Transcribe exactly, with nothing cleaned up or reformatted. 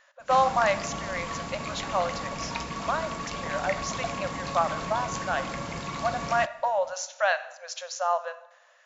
With all my experience of English politics, my dear, I was thinking of your father last night. One of my oldest friends, Mister Salvin.